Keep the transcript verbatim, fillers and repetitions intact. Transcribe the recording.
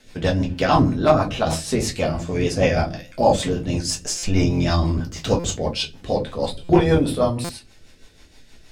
Den gamla klassiska, får vi säga, avslutningsslingan till Toppsports podcast. Olle Ljungströms